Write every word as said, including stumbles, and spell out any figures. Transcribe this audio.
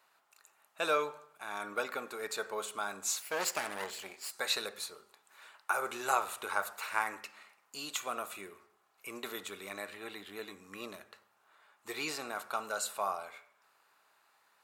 Hello, and welcome to It's Your Postman's first anniversary special episode. I would love to have thanked each one of you individually, and I really, really mean it. The reason I've come thus far